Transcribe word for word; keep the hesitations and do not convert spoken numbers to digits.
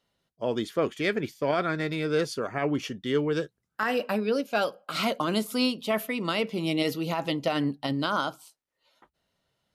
all these folks. Do you have any thought on any of this or how we should deal with it? I, I really felt, I honestly, Jeffrey, my opinion is we haven't done enough